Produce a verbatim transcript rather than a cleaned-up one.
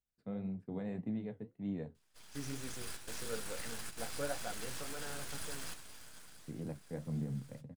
Son, se pone de típica festividad. Sí, sí, sí, sí, es súper bueno. Las cuevas también son buenas las canciones. Sí, las cuevas son bien buenas.